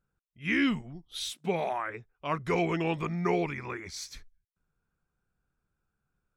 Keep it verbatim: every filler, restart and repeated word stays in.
You, spy, are going on the naughty list.